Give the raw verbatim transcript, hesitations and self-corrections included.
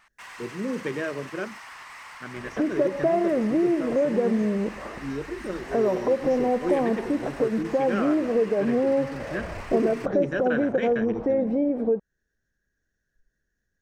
Desnudo y peleaba con Trump, amenazando directamente vivre d'amour. Alors quand on entend un titre comme ça, vivre d'amour, on a presque envie de rajouter vivre